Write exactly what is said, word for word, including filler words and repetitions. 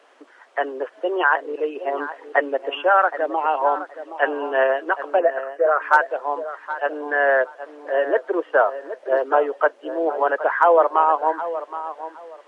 أن نستمع إليهم، أن نتشارك معهم، أن نقبل اقتراحاتهم، أن ندرس ما يقدموه ونتحاور معهم.